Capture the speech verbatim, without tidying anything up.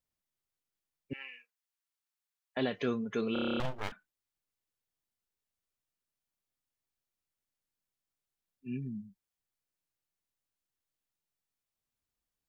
Ừm. Hay là trường trường lâu hả? Ừm.